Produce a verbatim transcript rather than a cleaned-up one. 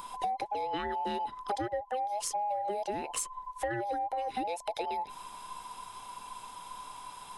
For